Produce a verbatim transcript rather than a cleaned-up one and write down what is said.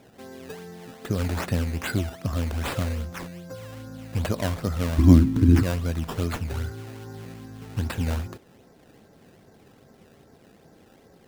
to understand the truth behind her silence, and to offer her a heart that has already chosen her. And tonight,